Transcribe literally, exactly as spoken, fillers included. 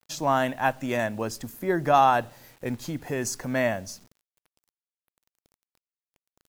punchline at the end was to fear God and keep His commands.